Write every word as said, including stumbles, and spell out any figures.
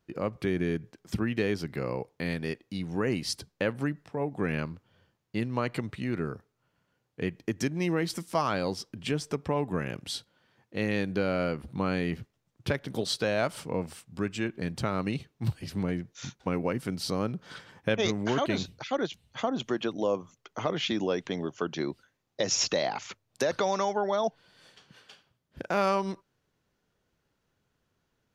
updated three days ago, and it erased every program in my computer. It it didn't erase the files, just the programs. And uh, my technical staff of Bridget and Tommy, my my, my wife and son, have hey, been working. How does, how does how does Bridget love? How does she like being referred to as staff? That going over well? Um.